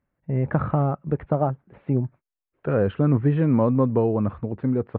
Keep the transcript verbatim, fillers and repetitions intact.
ככה בקצרה לסיום. תראה, יש לנו ויז'ן מאוד מאוד ברור, אנחנו רוצים להיות